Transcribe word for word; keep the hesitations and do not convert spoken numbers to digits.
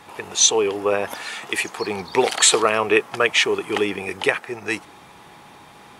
in the soil there. If you're putting blocks around it, make sure that you're leaving a gap in the